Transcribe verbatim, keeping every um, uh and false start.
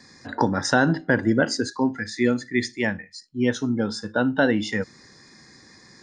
com a sant per diverses confessions cristianes i és un dels setanta deixebles.